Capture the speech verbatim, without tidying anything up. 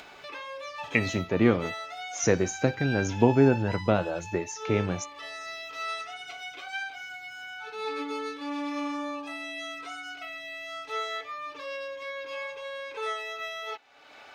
En su interior se destacan las bóvedas nervadas de esquemas